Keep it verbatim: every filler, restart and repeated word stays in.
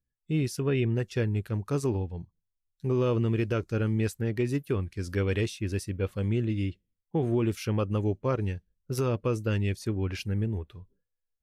и своим начальником Козловым, главным редактором местной газетенки с говорящей за себя фамилией, уволившим одного парня за опоздание всего лишь на минуту.